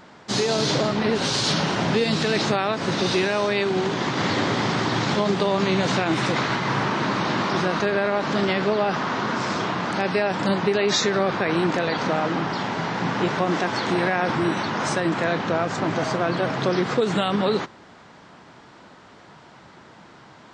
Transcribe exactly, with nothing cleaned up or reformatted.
Bio, bio intelektualac, studirao je u Londonu i inostranstvu. Zato je verovatno njegova ta djelatnost bila i široka i intelektualna. I kontakti razni sa intelektualcima, pa se valjda toliko znamo.